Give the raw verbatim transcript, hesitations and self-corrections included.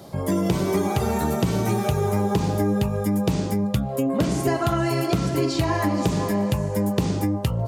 Мы с тобою не встречались